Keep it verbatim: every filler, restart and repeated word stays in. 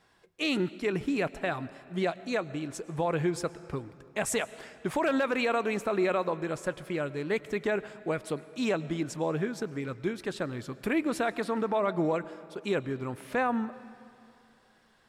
Enkelhet hem via elbilsvaruhuset punkt se. Du får den levererad och installerad av deras certifierade elektriker, och eftersom Elbilsvaruhuset vill att du ska känna dig så trygg och säker som det bara går, så erbjuder de fem